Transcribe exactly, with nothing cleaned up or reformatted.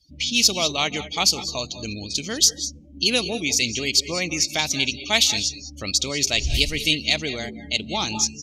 piece of a larger puzzle called the multiverse? Even movies enjoy exploring these fascinating questions, from stories like Everything Everywhere at Once